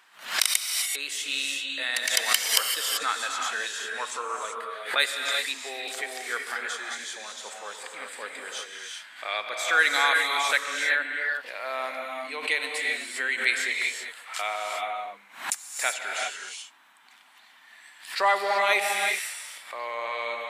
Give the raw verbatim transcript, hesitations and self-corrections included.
A C, and so on and so forth. This is not necessary. This is more for like licensed people, fifth-year apprentices, and so on and so forth, even fourth years. Uh, but starting off in the second year, um, you'll get into very basic uh, testers. Drywall knife, uh,